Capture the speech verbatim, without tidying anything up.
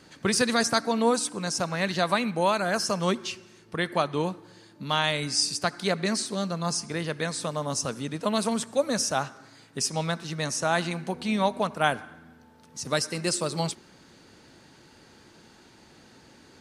Por isso ele vai estar conosco nessa manhã. Ele já vai embora essa noite para o Equador, mas está aqui abençoando a nossa igreja, abençoando a nossa vida. Então nós vamos começar esse momento de mensagem um pouquinho ao contrário. Você vai estender suas mãos.